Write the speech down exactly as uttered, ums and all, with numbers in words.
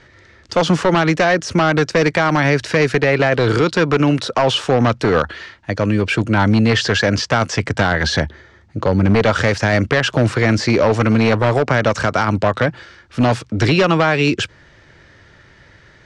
Het was een formaliteit, maar de Tweede Kamer heeft V V D-leider Rutte benoemd als formateur. Hij kan nu op zoek naar ministers en staatssecretarissen. En komende middag geeft hij een persconferentie over de manier waarop hij dat gaat aanpakken. Vanaf drie januari...